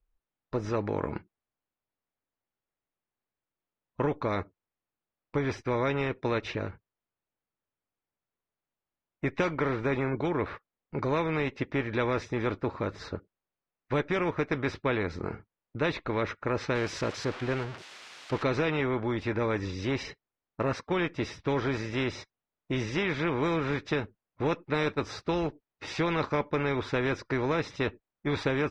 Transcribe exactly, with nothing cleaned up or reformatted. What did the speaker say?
под забором. Рука. Повествование палача. Итак, гражданин Гуров, главное теперь для вас не вертухаться. Во-первых, это бесполезно. Дачка ваша красавица оцеплена, показания вы будете давать здесь, расколетесь тоже здесь, и здесь же выложите вот на этот стол все нахапанное у советской власти и у советского